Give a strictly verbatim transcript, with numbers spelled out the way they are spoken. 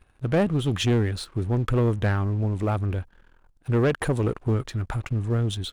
The bed was luxurious, with one pillow of down and one of lavender, and a red coverlet worked in a pattern of roses.